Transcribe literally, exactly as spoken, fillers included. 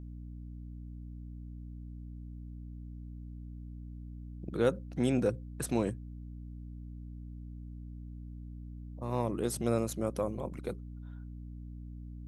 بجد؟ مين ده؟ اسمه ايه؟ اه، الاسم ده انا سمعت عنه قبل كده.